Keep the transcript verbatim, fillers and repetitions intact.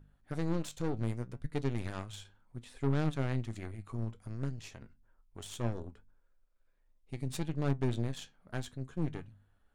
having once told me that the Piccadilly house, which throughout our interview he called a mansion, was sold. He considered my business as concluded,